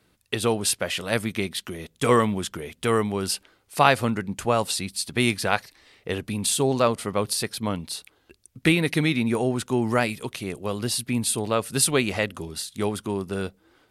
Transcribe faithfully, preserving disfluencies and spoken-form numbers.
is always special. Every gig's great. Durham was great. Durham was five hundred twelve seats to be exact. It had been sold out for about six months. Being a comedian, you always go, right, okay, well, this has been sold out. This is where your head goes. You always go, the